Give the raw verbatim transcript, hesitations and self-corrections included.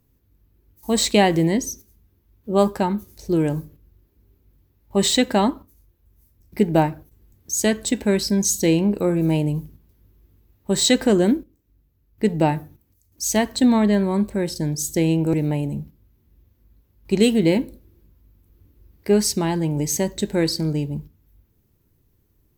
Hoş geldiniz. Welcome, plural. Hoşça kal. Goodbye. Said to persons staying or remaining. Hoşça kalın. Goodbye. Said to more than one person staying or remaining. Güle güle. Go smilingly, said to person leaving.